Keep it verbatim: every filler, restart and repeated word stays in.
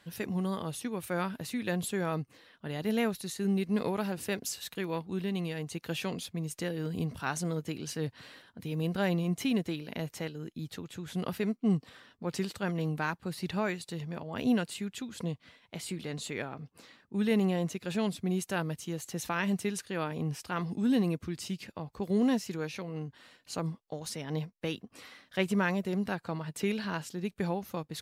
fem hundrede og syvogfyrre asylansøgere, og det er det laveste siden nitten otteoghalvfems, skriver Udlændinge- og Integrationsministeriet i en pressemeddelelse. Og det er mindre end en tiende del af tallet i to tusind og femten, hvor tilstrømningen var på sit højeste med over enogtyve tusind asylansøgere. Udlændinge- og Integrationsminister Mattias Tesfaye, han tilskriver en stram udlændingepolitik og coronasituationen som årsagerne bag. Rigtig mange af dem, der kommer hertil, har slet ikke behov for beskyttelse